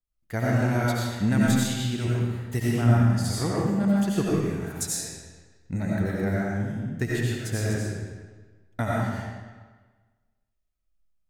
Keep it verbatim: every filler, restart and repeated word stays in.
Kalendář na příští rok tedy máme zrovna předobjednávce na ilegální tečka cé zet. A